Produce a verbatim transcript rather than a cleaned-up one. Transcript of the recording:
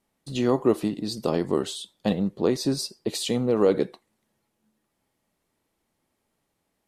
Its geography is diverse and in places extremely rugged.